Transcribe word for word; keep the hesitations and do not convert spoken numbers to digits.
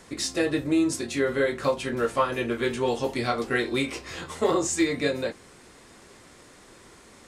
Extended means that you're a very cultured and refined individual. Hope you have a great week. We'll see you again next